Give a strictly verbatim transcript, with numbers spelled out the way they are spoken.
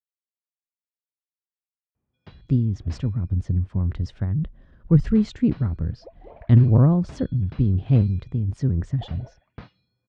These, Mister Robinson informed his friend, were three street robbers, and were all certain of being hanged the ensuing sessions.